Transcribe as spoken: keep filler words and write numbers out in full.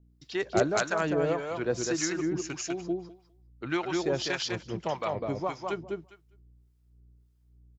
à l'intérieur de la cellule où se trouve l'EuroCHF tout en bas. On peut voir deux